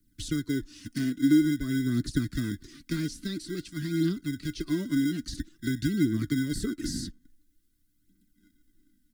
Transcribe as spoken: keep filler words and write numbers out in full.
Circle at lube and body rocks dot com. Guys, thanks so much for hanging out, and we'll catch you all on the next Loudini Rock and Roll Circus.